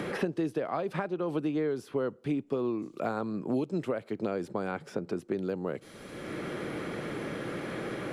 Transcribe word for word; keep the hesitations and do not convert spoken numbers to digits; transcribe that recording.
Accent is there. I've had it over the years where people um, wouldn't recognise my accent as being Limerick.